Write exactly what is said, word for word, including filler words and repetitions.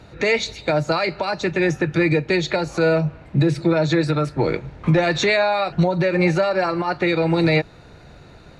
Pregătești, ca să ai pace, trebuie să te pregătești ca să descurajezi războiul. De aceea, modernizarea armatei române